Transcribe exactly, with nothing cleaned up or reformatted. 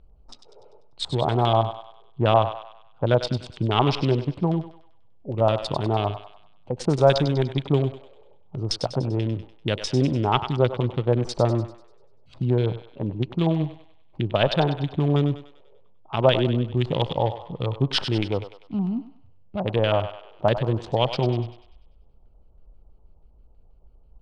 zu einer ja, relativ dynamischen Entwicklung oder zu einer wechselseitigen Entwicklung. Also es gab in den Jahrzehnten nach dieser Konferenz dann viel Entwicklung, viel Weiterentwicklungen, aber eben durchaus auch äh, Rückschläge mhm. bei der weiteren Forschung